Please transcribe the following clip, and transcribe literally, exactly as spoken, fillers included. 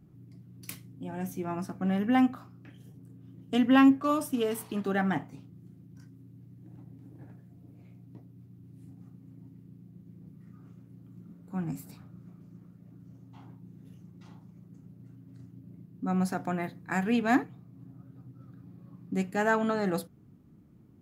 Y ahora sí vamos a poner el blanco. El blanco sí es pintura mate. Con este. Vamos a poner arriba de cada uno de los